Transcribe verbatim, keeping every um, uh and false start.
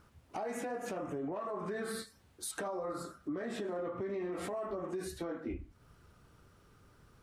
I said something. One of these scholars mentioned an opinion in front of this twenty.